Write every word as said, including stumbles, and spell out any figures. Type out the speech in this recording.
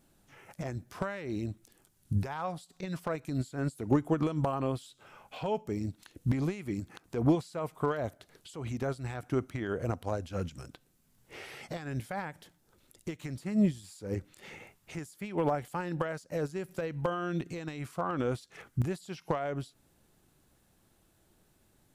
and praying, doused in frankincense, the Greek word limbanos, hoping, believing that we'll self-correct so he doesn't have to appear and apply judgment. And in fact, it continues to say, his feet were like fine brass as if they burned in a furnace. This describes